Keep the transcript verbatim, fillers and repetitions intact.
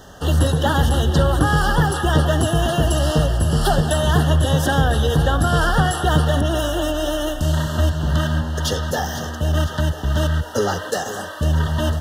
क्या है जो हाल क्या कहे, हो गया है कैसा ये कमाल क्या कहे। Check that, like that.